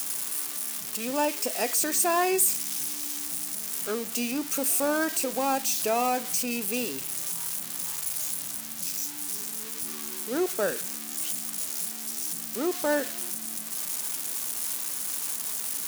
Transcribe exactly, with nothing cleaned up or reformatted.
Do you like to exercise? Or do you prefer to watch dog T V? Rupert. Rupert.